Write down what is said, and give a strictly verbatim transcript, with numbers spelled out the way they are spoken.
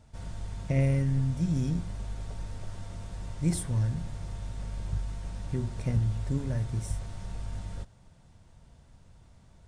and the this one you can do like this.